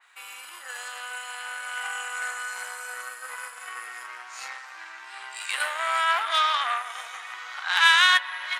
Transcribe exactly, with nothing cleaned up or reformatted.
You're all I